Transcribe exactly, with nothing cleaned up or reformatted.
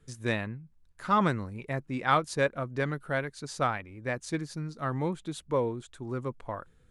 Then, commonly at the outset of democratic society, that citizens are most disposed to live apart.